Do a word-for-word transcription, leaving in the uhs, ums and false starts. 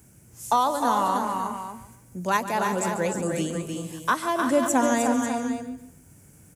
All in all, Black Adam was a great movie. I had a good time.